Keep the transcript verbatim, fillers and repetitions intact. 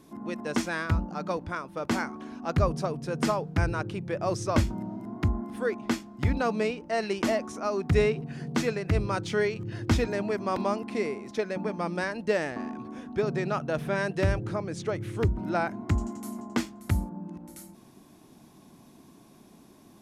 with the sound. I go pound for pound. I go toe to toe and I keep it oh so free. You know me, L E X O D, chilling in my tree, chilling with my monkeys, chilling with my man damn, building up the fan damn, coming straight through like